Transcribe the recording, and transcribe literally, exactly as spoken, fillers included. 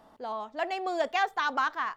หรอแล้วในมือแก้วสตาร์บัคอะ